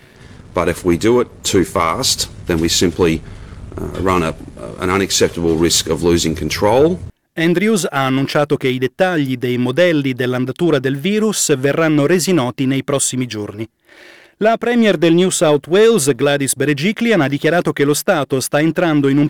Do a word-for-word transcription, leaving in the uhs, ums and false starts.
But if we do it too fast, then we simply uh, run a, an unacceptable risk of losing control. Andrews ha annunciato che i dettagli dei modelli dell'andatura del virus verranno resi noti nei prossimi giorni. La premier del New South Wales, Gladys Berejiklian, ha dichiarato che lo Stato sta entrando in un